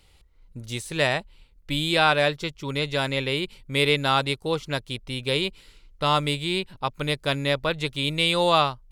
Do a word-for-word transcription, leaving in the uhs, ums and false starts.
जिसलै पी. R. L. च चुने जाने लेई मेरे नांऽ दी घोशना कीती गेई तां मिगी अपने कन्नें पर जकीन नेईं होआ!